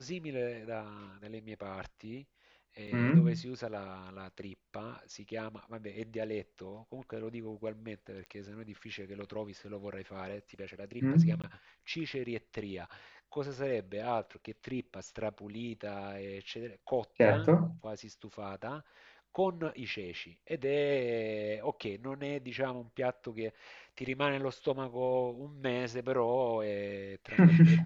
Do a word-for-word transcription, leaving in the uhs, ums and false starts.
simile da- dalle mie parti, eh, dove Mm? si usa la, la trippa, si chiama, vabbè, è dialetto, comunque lo dico ugualmente perché sennò è difficile che lo trovi se lo vorrai fare, ti piace la trippa, si chiama Mm? cicerietria. Cosa sarebbe altro che trippa strapulita, eccetera, cotta, Certo. quasi stufata, con i ceci. Ed è, ok, non è diciamo un piatto che ti rimane allo stomaco un mese, però è, tranqui- è